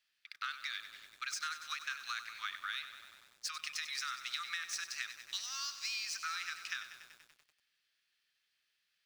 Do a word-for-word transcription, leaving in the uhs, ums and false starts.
I'm good, but it's not quite that black and white, right? So it continues on. The young man said to him, all these I have kept.